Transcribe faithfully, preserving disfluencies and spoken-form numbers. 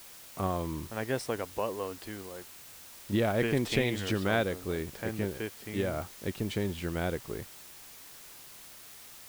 Um, and I guess like a buttload too, like. Yeah, it can change dramatically. Ten it can, to fifteen. Yeah, it can change dramatically.